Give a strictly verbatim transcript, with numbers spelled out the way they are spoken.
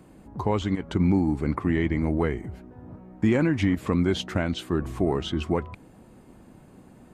causing it to move and creating a wave. The energy from this transferred force is what